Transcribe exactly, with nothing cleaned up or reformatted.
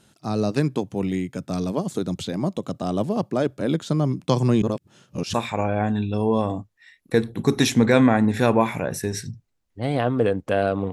Αλλά δεν το πολύ κατάλαβα, αυτό ήταν ψέμα, το κατάλαβα, απλά επέλεξα να το αγνοήσω. صحراء يعني اللي هو كنت كنتش مجمع ان فيها بحر اساسا. لا يا عم ده انت